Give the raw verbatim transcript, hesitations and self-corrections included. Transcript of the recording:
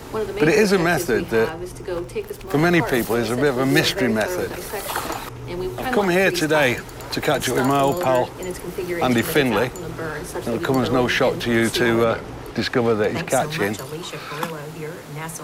One of the but it is a method that, is to go take this for many people, is a bit of a mystery method. I've come here today to catch up with my old pal, Andy Finlay. It'll come as no shock to you to uh, discover that he's catching.